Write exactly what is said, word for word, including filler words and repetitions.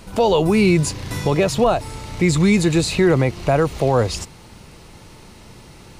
full of weeds. Well, guess what? These weeds are just here to make better forests.